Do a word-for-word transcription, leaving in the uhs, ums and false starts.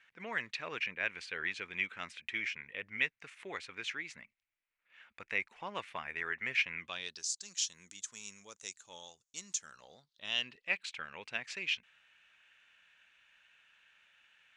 The more intelligent adversaries of the new Constitution admit the force of this reasoning, but they qualify their admission by a distinction between what they call internal and external taxation.